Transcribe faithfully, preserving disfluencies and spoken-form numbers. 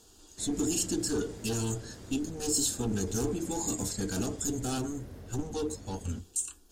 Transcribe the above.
So berichtete er regelmäßig von der Derby-Woche auf der Galopprennbahn Hamburg-Horn.